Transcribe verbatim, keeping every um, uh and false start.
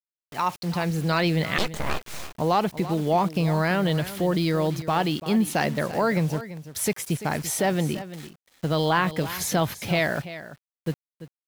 oftentimes is not even accurate. A lot of people walking around in a forty-year-old's body inside their organs are sixty-five, seventy for the lack of self-care. The